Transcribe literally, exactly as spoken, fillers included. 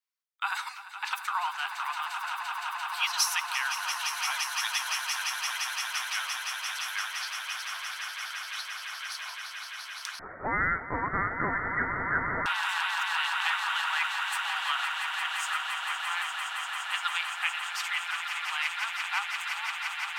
After all that, he's a sick character. I really like him. He's a very sick character. I really like this whole uh, constructing the guys and the way he kind of just treats everything like, oh, oh,